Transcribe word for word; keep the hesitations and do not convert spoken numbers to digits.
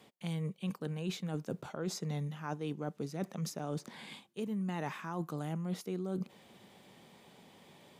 and inclination of the person and how they represent themselves, it didn't matter how glamorous they look.